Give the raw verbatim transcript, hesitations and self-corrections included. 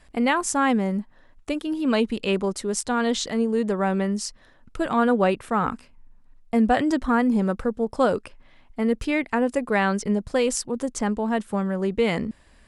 And now Simon, thinking he might be able to astonish and elude the Romans, put on a white frock, and buttoned upon him a purple cloak, and appeared out of the grounds in the place where the temple had formerly been.